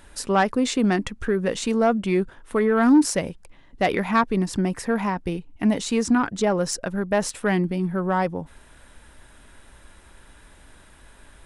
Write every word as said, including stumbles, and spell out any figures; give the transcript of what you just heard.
It's likely she meant to prove that she loved you for your own sake, that your happiness makes her happy, and that she is not jealous of her best friend being her rival.